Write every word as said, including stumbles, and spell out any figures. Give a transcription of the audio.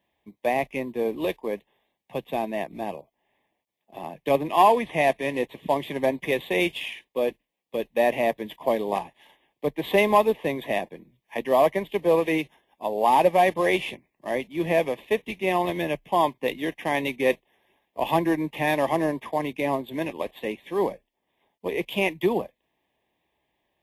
back into liquid puts on that metal. Uh, doesn't always happen. It's a function of N P S H, but, but that happens quite a lot. But the same other things happen. Hydraulic instability, a lot of vibration, right? You have a fifty gallon a minute pump that you're trying to get one hundred ten or one hundred twenty gallons a minute, let's say, through it. Well, it can't do it.